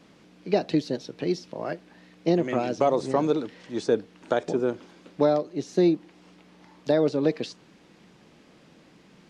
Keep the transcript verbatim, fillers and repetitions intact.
You got two cents apiece for it. Enterprise. I mean, bottles from know. the, you said back to the... Well, you see, there was a liquor